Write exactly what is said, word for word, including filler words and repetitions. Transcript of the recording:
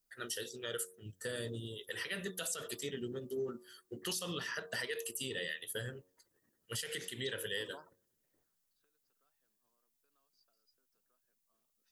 احنا مش عايزين نعرفكم تاني. الحاجات دي بتحصل كتير اليومين دول، وبتوصل لحد حاجات كتيرة يعني، فاهم؟ مشاكل كبيرة في العيلة. صح.